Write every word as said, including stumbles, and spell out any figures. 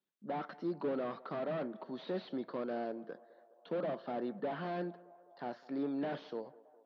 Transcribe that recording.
وقتی گناهکاران کوشش می‌کنند تو را فریب دهند تسلیم نشو.